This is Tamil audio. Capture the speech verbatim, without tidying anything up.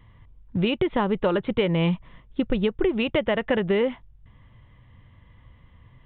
வீட்டு சாவி தொலைச்சிட்டேனே, இப்ப எப்படி வீட்டை திறக்கிறது?